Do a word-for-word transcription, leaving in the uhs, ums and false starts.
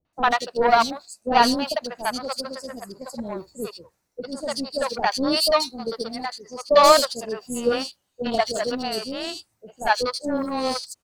para que podamos realmente prestar nosotros ese servicio como distrito. Es un servicio gratuito donde tienen acceso todos los que residen en la ciudad de Medellín, estatus uno,